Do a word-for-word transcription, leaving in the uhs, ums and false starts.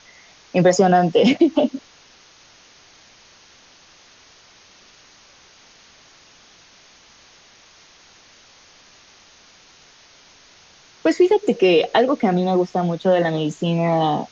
impresionante. Pues fíjate que algo que a mí me gusta mucho de la medicina